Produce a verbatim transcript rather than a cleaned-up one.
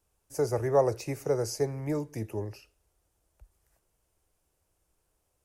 arriba a la xifra de cent mil títols.